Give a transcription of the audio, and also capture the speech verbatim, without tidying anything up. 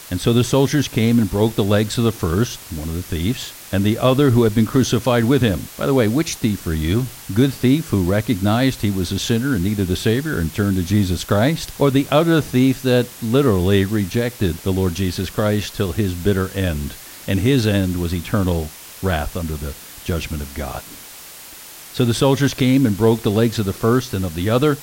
And so the soldiers came and broke the legs of the first, one of the thieves, and the other who had been crucified with him. By the way, which thief are you? Good thief who recognized he was a sinner and needed a Savior and turned to Jesus Christ? Or the other thief that literally rejected the Lord Jesus Christ till his bitter end? And his end was eternal wrath under the judgment of God. So the soldiers came and broke the legs of the first and of the other,